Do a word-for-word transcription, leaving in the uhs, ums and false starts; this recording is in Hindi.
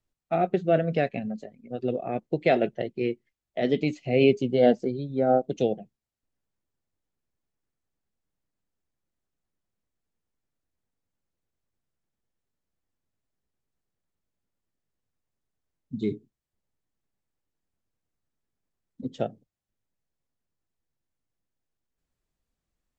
आप इस बारे में क्या कहना चाहेंगे? मतलब आपको क्या लगता है कि एज इट इज है ये चीजें ऐसे ही या कुछ और है? जी। अच्छा।